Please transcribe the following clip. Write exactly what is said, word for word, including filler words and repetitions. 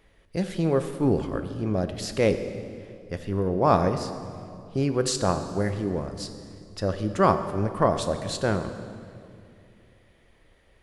If he were foolhardy, he might escape. If he were wise, he would stop where he was, till he dropped from the cross like a stone.